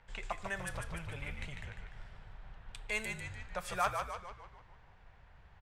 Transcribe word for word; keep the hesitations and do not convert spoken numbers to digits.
कि अपने मुस्तक़बिल के लिए ठीक है। इन तफसीलात